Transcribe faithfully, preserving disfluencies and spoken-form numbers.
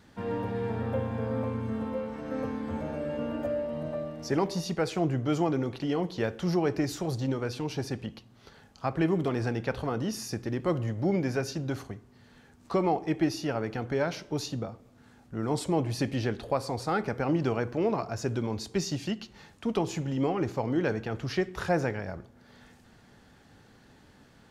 C'est l'anticipation du besoin de nos clients qui a toujours été source d'innovation chez Cepic. Rappelez-vous que dans les années quatre-vingt-dix, c'était l'époque du boom des acides de fruits. Comment épaissir avec un pH aussi bas? Le lancement du Cepigel trois cent cinq a permis de répondre à cette demande spécifique tout en sublimant les formules avec un toucher très agréable.